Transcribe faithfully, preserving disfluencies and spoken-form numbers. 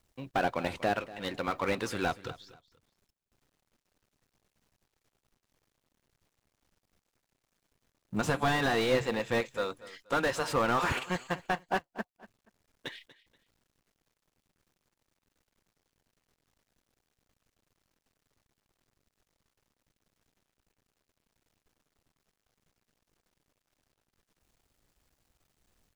para conectar en el tomacorriente sus laptops. No se pone en la diez, en efecto. ¿Dónde está su honor?